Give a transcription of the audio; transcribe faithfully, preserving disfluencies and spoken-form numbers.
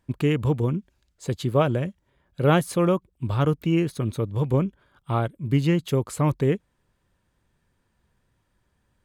ᱠᱮ ᱵᱷᱚᱵᱚᱱ, ᱥᱚᱪᱤᱵᱟᱞᱚᱭ, ᱨᱟᱡᱽ ᱥᱚᱲᱚᱠ, ᱵᱷᱟᱨᱚᱛᱤᱭᱚ ᱥᱚᱝᱥᱚᱫ ᱵᱷᱚᱵᱚᱱ ᱟᱨ ᱵᱤᱡᱚᱭ ᱪᱳᱣᱠ ᱥᱟᱣᱛᱮ